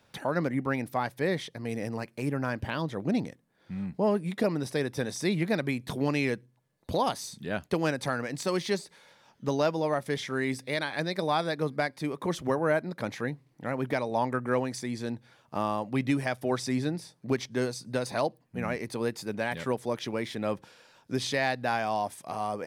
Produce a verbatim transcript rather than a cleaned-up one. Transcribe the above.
tournament, you bring in five fish, I mean, and like eight or nine pounds are winning it. Mm. Well, you come in the state of Tennessee, you're going to be twenty plus yeah. to win a tournament. And so it's just the level of our fisheries. And I, I think a lot of that goes back to, of course, where we're at in the country. Right? We've got a longer growing season. Uh, we do have four seasons, which does does help. You know, it's, it's the natural yep. fluctuation of the shad die off. Uh,